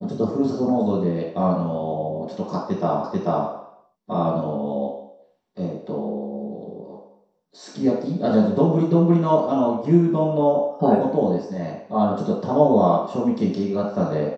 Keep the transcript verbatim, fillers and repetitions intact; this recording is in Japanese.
ちょっとふるさと納税で、あの、ちょっと買ってた、買ってた、あの、えっと、すき焼きあ、じゃあ、丼、丼の、あの、牛丼のはい。素をですね、あの、ちょっと卵が賞味期限切りかかってたんで、